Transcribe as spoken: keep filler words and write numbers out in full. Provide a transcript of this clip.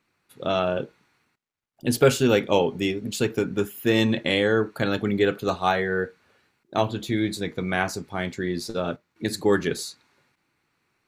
uh, especially like oh the just like the the thin air, kind of like when you get up to the higher altitudes, like the massive pine trees. Uh, it's gorgeous.